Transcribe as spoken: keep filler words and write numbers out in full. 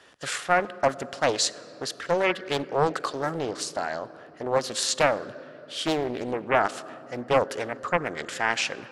The front of the place was pillared in old colonial style and was of stone, hewn in the rough and built in a permanent fashion.